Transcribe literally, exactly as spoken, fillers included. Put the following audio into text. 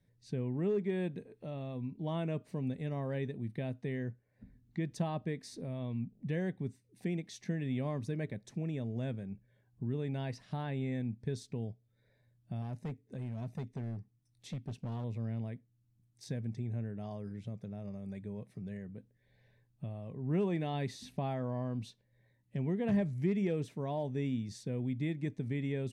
So really good um, lineup from the N R A that we've got there. Good topics. Um, Derek with Phoenix Trinity Arms, they make a twenty eleven, really nice high-end pistol. Uh, I think you know I think their cheapest models are around like seventeen hundred dollars or something. I don't know, and they go up from there. But uh, really nice firearms. And we're going to have videos for all these. So we did get the videos.